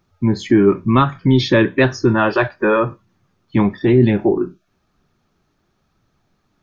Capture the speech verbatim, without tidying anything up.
Monsieur Marc Michel Personnages acteurs qui ont créé les rôles.